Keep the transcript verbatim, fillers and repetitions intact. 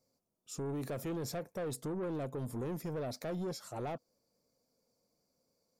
Su ubicación exacta estuvo en la confluencia de las calles Jalapa.